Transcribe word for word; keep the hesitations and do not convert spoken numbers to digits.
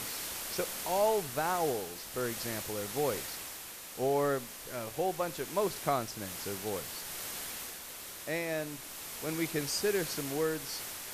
So all vowels, for example, are voiced. Or a whole bunch of, most consonants are voiced. And when we consider some words